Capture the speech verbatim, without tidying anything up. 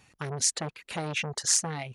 I must take occasion to say